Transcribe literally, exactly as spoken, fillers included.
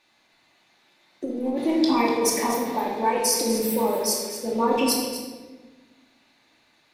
The northern part is covered by bright stone forests, the largest